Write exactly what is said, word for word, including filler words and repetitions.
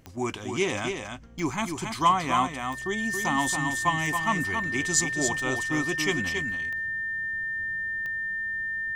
wood a year, you have you to have dry, to dry out three thousand five hundred litres of water through the chimney. chimney.